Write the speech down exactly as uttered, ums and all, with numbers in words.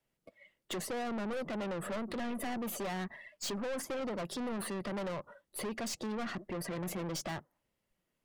女性を守るためのフロントラインサービスや司法制度が機能するための追加資金は発表されませんでした。